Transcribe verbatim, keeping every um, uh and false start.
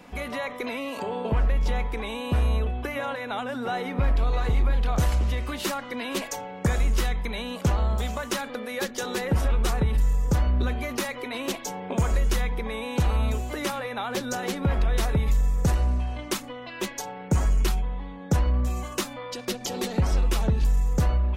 के जैक नहीं वड्डे चेक नहीं उत्ते वाले नाल लाई बैठो लाई बैठो जे कोई शक नहीं करी चेक नहीं बीबा जट दिया चले सरदारी लगे जैक नहीं वड्डे चेक नहीं उत्ते वाले नाल लाई बैठो यारी चले सरदारी